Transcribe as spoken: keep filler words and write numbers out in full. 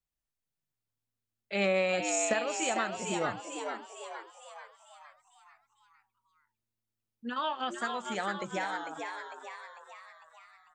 Eh, cerdos y diamantes, digo. No, cerdos y diamantes, ya.